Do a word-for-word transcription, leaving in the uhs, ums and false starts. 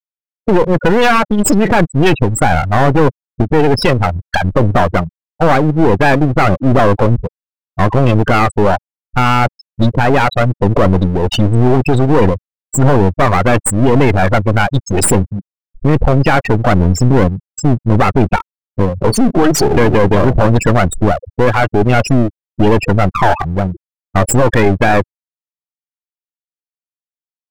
我我可能因为他第一次去看职业球赛啦，然后就也被这个现场感动到这样。后来一直也在路上有遇到了工人，然后工人就跟他说啊，他离开鸭川总管的理由其实就是为了之后有办法在职业擂台上跟他一决胜负，因为同一家拳馆人是不能是没办法对打，对，都是规则，对对对，是同一个拳馆出来的，所以他决定要去别的拳馆靠行这样子，然后之后可以在